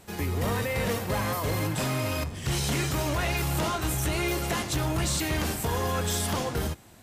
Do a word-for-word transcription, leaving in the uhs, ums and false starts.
Be running around. You can wait for the things that you're wishing for. Just hold